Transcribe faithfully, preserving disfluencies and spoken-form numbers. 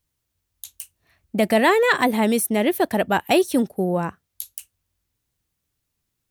Daga ranar Alhamis na rufe karɓar aikin kowa.